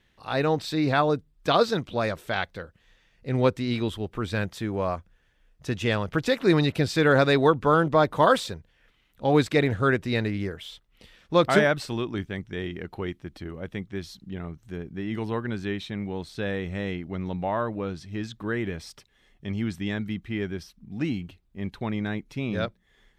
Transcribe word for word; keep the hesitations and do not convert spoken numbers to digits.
I don't see how it doesn't play a factor in what the Eagles will present to uh, to Jalen, particularly when you consider how they were burned by Carson, always getting hurt at the end of years. Look, to- I absolutely think they equate the two. I think this, you know, the, the Eagles organization will say, hey, when Lamar was his greatest and he was the M V P of this league in twenty nineteen, yep.